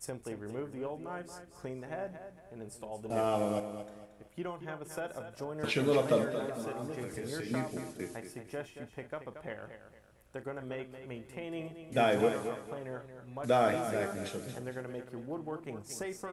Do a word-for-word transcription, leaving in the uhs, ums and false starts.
Simply remove the old knives, clean the head, and install the new. Uh, if you don't have a set of joiner knife setting jigs in your shop, I suggest you pick up a pair. They're going to make maintaining your planer much easier, and they're going to make your woodworking safer.